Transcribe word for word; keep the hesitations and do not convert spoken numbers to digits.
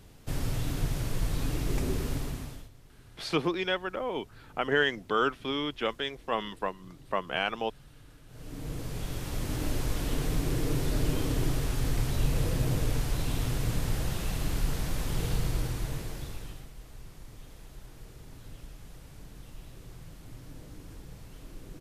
Absolutely never know. I'm hearing bird flu jumping from from from animals.